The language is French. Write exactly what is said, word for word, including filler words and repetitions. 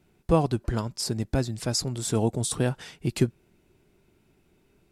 port de plainte, ce n'est pas une façon de se reconstruire et que